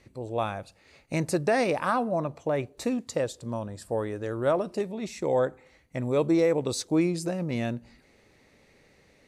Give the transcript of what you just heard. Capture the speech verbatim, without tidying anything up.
people's lives. And today I want to play two testimonies for you. They're relatively short and we'll be able to squeeze them in.